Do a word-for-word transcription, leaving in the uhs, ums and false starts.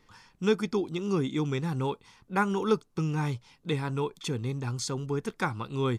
nơi quy tụ những người yêu mến Hà Nội, đang nỗ lực từng ngày để Hà Nội trở nên đáng sống với tất cả mọi người.